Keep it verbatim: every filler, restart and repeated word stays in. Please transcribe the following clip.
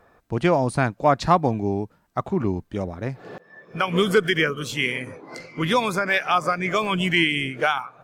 ဗိုလ်ချုပ်အောင်ဆန်းကွာခြားပုံကိုအခုလိုပြောပါတယ်နောက်မျိုးဆက်တွေရဆိုရှင်ဗိုလ်ချုပ်အောင်ဆန်းနဲ့အာဇာနည်ကောင်းဆောင်ကြီးတွေက